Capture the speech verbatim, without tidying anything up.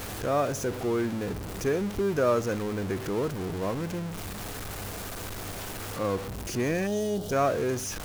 Da ist der goldene Tempel, da ist ein unentdeckter Ort. Wo waren wir denn? Okay, da ist